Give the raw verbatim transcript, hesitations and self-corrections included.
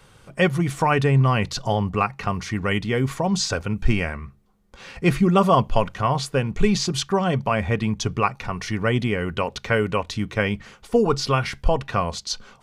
every Friday night on Black Country Radio from seven p m. If you love our podcast, then please subscribe by heading to blackcountryradio.co.uk forward slash podcasts